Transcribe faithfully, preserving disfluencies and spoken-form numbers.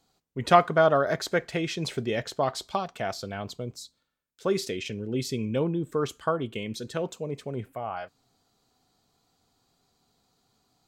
We talk about our expectations for the Xbox podcast announcements, PlayStation releasing no new first-party games until twenty twenty-five,